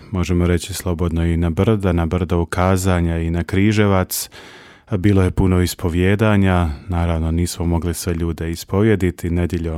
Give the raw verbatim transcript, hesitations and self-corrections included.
možemo reći slobodno i na brda, na brdo ukazanja i na križevac. Bilo je puno ispovjedanja, naravno nismo mogli sve ljude ispovjediti, nedjeljom